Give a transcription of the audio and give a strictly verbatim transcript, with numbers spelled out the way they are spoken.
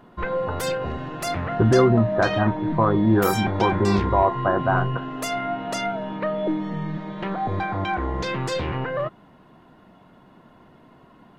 The building sat empty for a year before being bought by a bank.